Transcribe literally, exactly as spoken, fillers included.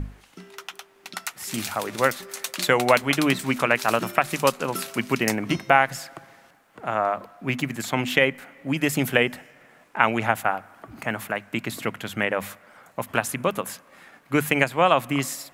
see how it works. So what we do is we collect a lot of plastic bottles, we put it in big bags, uh, we give it some shape, we disinflate, and we have a kind of like big structures made of, of plastic bottles. Good thing as well of these